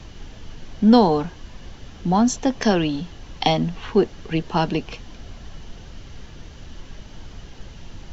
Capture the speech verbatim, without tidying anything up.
Knorr, Monster Curry and Food Republic